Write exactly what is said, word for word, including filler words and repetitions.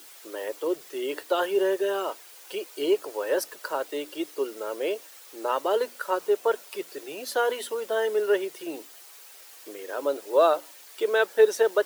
मैं तो देखता ही रह गया कि एक वयस्क खाते की तुलना में नाबालिग खाते पर कितनी सारी सुविधाएं मिल रही थीं। मेरा मन हुआ कि मैं फिर से